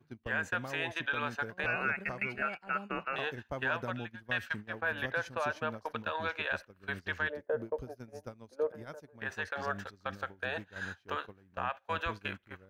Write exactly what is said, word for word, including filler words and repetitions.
Ja się przyjęcie do सकते हैं Paweł Adamowicz właśnie miał w dwa tysiące osiemnastym roku postawione zarzuty. Prezydent Zdanowski Jacek Majchrowski zanim zrezygnował z ubiegania się o kolejną prezydenturę.